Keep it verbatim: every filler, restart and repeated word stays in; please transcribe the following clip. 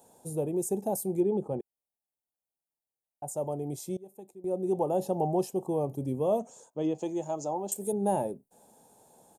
داریم یه سری تصمیم گیری میکنیم، عصبانی میشی، یه فکری میاد میگه بلندشم با مش بکوبم تو دیوار و یه فکری همزمان بهش میگه نه